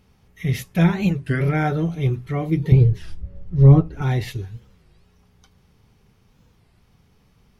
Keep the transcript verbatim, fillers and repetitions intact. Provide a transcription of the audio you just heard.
Está enterrado en Providence, Rhode Island.